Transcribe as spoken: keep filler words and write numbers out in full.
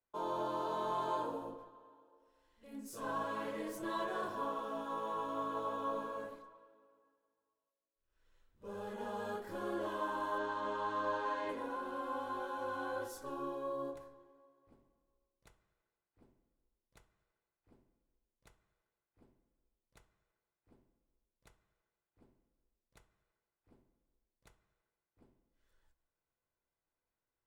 Inside is not a heart, but a kaleidoscope.